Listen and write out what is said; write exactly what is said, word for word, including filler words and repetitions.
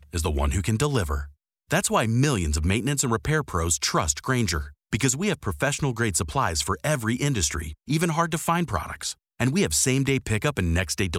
is the one who can deliver. That's why millions of maintenance and repair pros trust Grainger, because we have professional-grade supplies for every industry, even hard-to-find products. And we have same-day pickup and next-day